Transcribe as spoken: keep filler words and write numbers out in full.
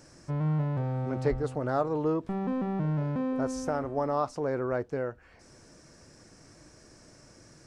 I'm going to take this one out of the loop. That's the sound of one oscillator right there.